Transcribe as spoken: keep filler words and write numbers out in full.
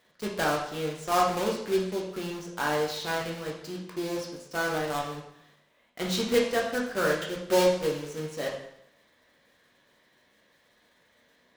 to Dalkey and saw the most beautiful queen's eyes shining like deep pools with starlight on them, and she picked up her courage with both wings and said,